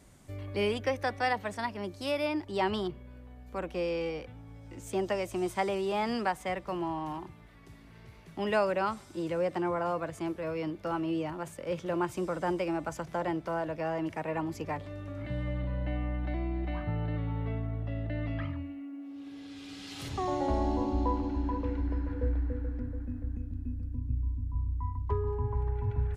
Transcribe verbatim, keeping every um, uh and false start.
Le dedico esto a todas las personas que me quieren y a mí, porque siento que si me sale bien va a ser como un logro y lo voy a tener guardado para siempre, obvio, en toda mi vida. Es lo más importante que me pasó hasta ahora en todo lo que va de mi carrera musical.